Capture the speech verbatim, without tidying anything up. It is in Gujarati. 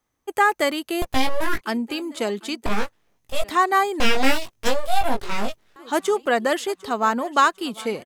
અભિનેતા તરીકે તેમના અંતિમ ચલચિત્ર 'એટલાનાઇ નાલાય એંગિરુથાઈ' હજુ પ્રદર્શિત થવાનું બાકી છે.